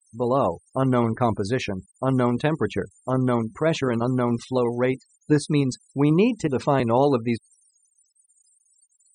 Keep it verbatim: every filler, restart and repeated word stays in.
Below, unknown composition, unknown temperature, unknown pressure and unknown flow rate. This means we need to define all of these